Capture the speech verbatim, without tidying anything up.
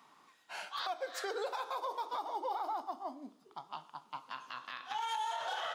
好吃了。